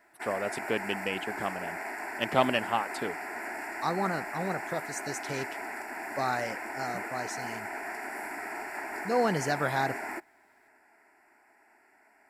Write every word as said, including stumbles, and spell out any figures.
throw. That's a good mid-major coming in. And coming in hot, too. I want to I want to preface this take by uh, by saying no one has ever had